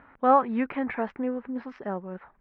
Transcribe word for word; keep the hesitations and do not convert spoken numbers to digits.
Well, you can trust me with Missus Elworth.